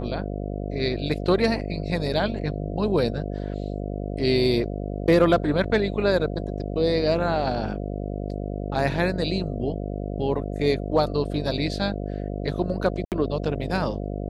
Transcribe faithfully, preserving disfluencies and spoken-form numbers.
verla. Eh, la historia en general es muy buena, eh, pero la primera película de repente te puede llegar a, a dejar en el limbo, porque cuando finaliza es como un capítulo no terminado.